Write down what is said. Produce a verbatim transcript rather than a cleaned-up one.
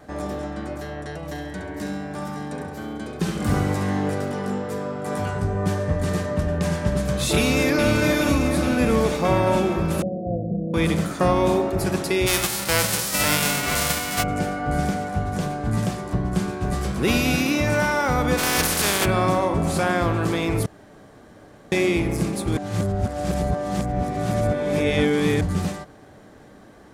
She'll lose a little hope, way to croak to the tips, that's the same. The lobby lights turn off, sound remains, fades into it. Hear it.